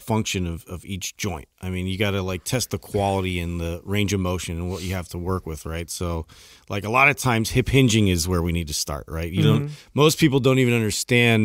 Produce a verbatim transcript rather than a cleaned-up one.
function of, of each joint. I mean, you got to like test the quality and the range of motion and what you have to work with, right? So like a lot of times hip hinging is where we need to start, right? You mm-hmm. don't, most people don't even understand